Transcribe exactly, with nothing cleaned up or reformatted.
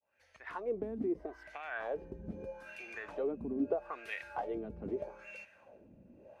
The hummingbird is inspired in the yoga kurunta from the Iyengar tradition.